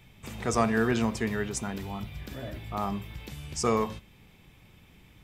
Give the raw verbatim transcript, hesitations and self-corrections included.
because on your original tune you were just ninety-one. Right. Um, so